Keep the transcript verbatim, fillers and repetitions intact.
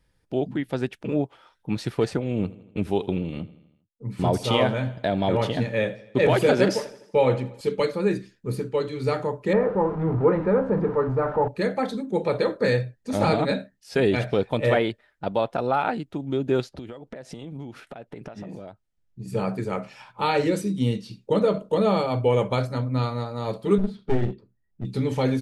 pouco e fazer tipo um, como se fosse um, um, vo- um Um futsal, maltinha. né? É uma É maltinha. latinha. É, Tu é, pode você fazer até po- isso? pode, você pode fazer isso. Você pode usar qualquer. No vôlei é interessante, você pode usar qualquer parte do corpo, até o pé. Tu sabe, Aham. né? Sei, tipo, é quando É, tu vai, é, a bola tá lá e tu, meu Deus, tu joga o pé assim, uf, pra tentar isso. salvar. Exato, exato. Aí é o seguinte: quando a, quando a bola bate na, na, na- na altura dos peitos e tu não faz